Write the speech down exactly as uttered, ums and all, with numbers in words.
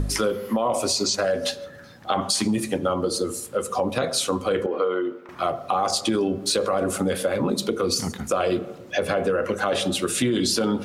that my office has had um, significant numbers of, of contacts from people who uh, are still separated from their families because okay. they have had their applications refused. And